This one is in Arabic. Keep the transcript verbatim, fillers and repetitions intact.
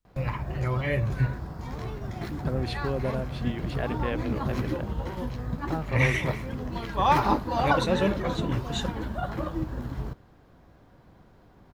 حيوان. انا مش قادر امشي مش عارف اعمل ولا لا. اه خلاص بقى. بس عايز اقول لك حاجه،